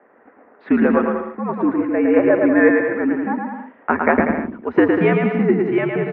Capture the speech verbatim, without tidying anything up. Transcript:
Zulema, ¿cómo surge esta idea? ¿Es la primera vez que se realiza? Acá, o sea, siempre, siempre